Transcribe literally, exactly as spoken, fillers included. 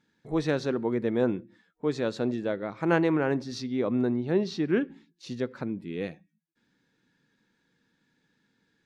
호세아서를 보게 되면 호세아 선지자가 하나님을 아는 지식이 없는 현실을 지적한 뒤에